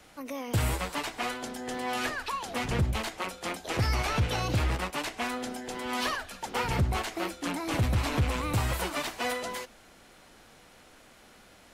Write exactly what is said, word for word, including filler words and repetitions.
My girl.